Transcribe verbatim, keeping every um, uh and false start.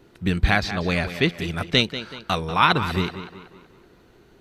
been passing away at fifty, and I think a lot of it